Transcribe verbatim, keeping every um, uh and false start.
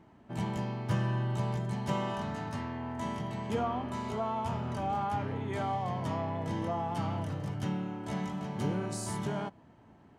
Jobbar jag alla.